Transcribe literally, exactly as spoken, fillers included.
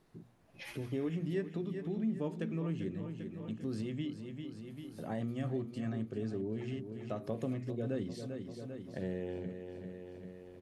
Porque hoje em dia tudo, tudo envolve tecnologia, né? Inclusive, a minha rotina na empresa hoje está totalmente ligada a isso. É,